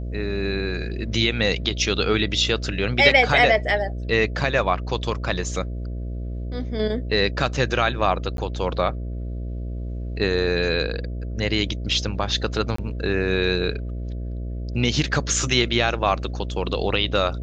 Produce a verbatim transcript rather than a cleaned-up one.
e, diye mi geçiyordu? Öyle bir şey hatırlıyorum. Bir de Evet, kale evet, evet. e, kale var. Kotor Kalesi. Hı hı. E, katedral vardı Kotor'da. E, Nereye gitmiştim? Başka hatırladım. E, Nehir Kapısı diye bir yer vardı Kotor'da. Orayı da